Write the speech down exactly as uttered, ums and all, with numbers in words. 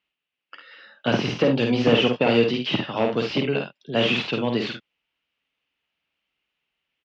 Un système de mise à jour périodique rend possible l'ajustement des outils.